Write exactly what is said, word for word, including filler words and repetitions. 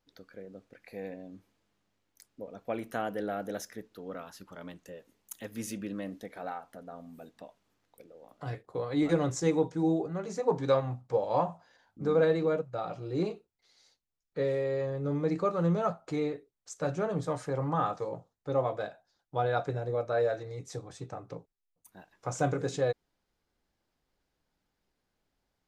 credo, perché boh, la qualità della, della scrittura sicuramente è visibilmente calata da un bel po'. Quello è... Ecco, io non seguo più, non li seguo più da un po', dovrei mm. riguardarli. Eh, non mi ricordo nemmeno a che stagione mi sono fermato, però vabbè, vale la pena riguardare all'inizio, così tanto eh. fa sempre piacere.